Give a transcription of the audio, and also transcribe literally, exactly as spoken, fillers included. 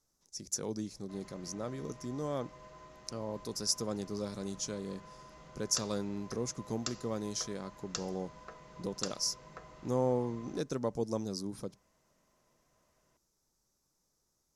si chce oddychnúť niekam z na výlety. No a o, to cestovanie do zahraničia je predsa len trošku komplikovanejšie, ako bolo doteraz. No, netreba podľa mňa zúfať.